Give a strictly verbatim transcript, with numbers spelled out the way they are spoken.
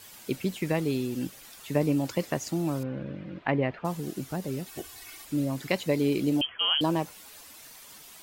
et puis tu vas les tu vas les montrer de façon, heu, aléatoire ou ou pas d'ailleurs. Mais en tout cas, tu vas les les montrer l'un après